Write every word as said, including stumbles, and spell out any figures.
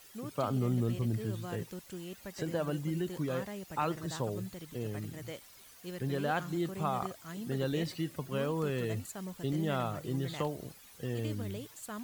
Selvom jeg var lille, kunne jeg aldrig sove. Men jeg lærte lige et par, men jeg læste lige et par breve, øh, inden jeg, inden jeg sov. Øh,